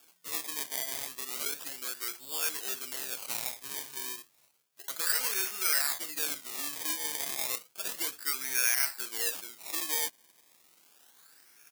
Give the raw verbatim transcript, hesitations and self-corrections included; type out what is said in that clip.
open the phones, and the other team members. One is a man Hoffman, who apparently this is an acting debut for him on a Facebook career after this, and he wrote